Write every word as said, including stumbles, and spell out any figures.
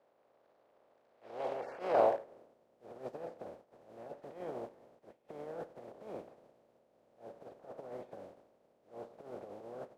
And what you feel is resistance. And that's due to fear and heat as this preparation goes through the lure